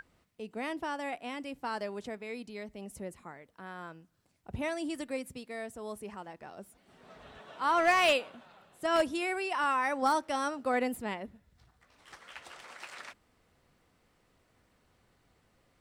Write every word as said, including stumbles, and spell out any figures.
a grandfather and a father, which are very dear things to his heart. Um, apparently he's a great speaker, so we'll see how that goes. All right, so here we are. Welcome, Gordon Smith.